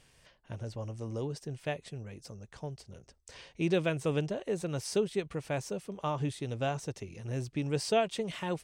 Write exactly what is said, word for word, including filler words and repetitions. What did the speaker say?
and has one of the lowest infection rates on the continent. Ida Venselvinter is an associate professor from Aarhus University and has been researching how